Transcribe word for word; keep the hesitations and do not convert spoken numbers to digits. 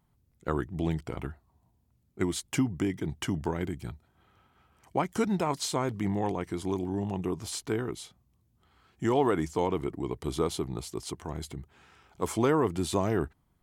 Eric blinked at her. It was too big and too bright again. Why couldn't outside be more like his little room under the stairs? He already thought of it with a possessiveness that surprised him. A flare of desire